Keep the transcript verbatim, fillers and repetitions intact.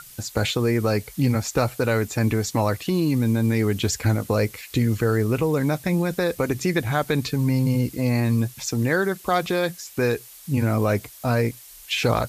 especially like, you know, stuff that I would send to a smaller team and then they would just kind of like do very little or nothing with it. But it's even happened to me in some narrative projects that, you know, like I shot